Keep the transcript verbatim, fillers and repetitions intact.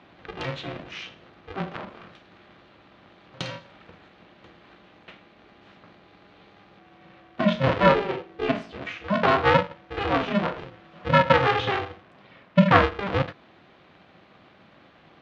Pretzels. Jest już gotowe. Wyłożyłam.